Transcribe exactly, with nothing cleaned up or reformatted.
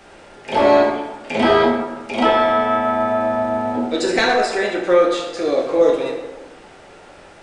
Which is kind of a strange approach to a chord when you